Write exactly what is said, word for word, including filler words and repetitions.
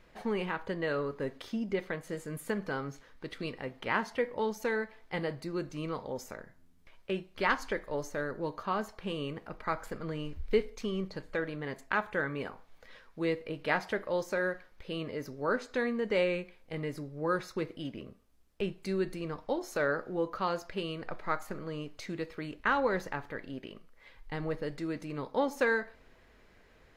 Definitely have to know the key differences in symptoms between a gastric ulcer and a duodenal ulcer. A gastric ulcer will cause pain approximately fifteen to thirty minutes after a meal. With a gastric ulcer, pain is worse during the day and is worse with eating. A duodenal ulcer will cause pain approximately two to three hours after eating. And with a duodenal ulcer,